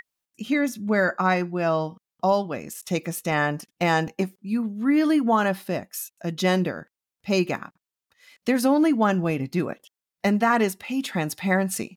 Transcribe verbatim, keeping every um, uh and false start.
Here's where I will always take a stand. And if you really want to fix a gender pay gap, there's only one way to do it, and that is pay transparency.